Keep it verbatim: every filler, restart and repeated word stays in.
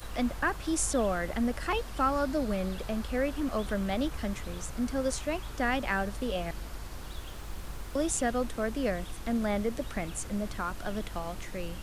And up he soared, and the kite followed the wind and carried him over many countries until the strength died out of the air. He settled toward the earth and landed the prince in the top of a tall tree.